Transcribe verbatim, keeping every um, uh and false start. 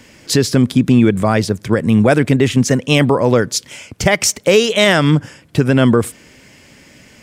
system keeping you advised of threatening weather conditions and amber alerts. Text A M to the number